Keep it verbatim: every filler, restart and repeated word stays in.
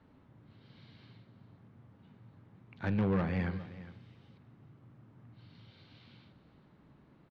I know where I am.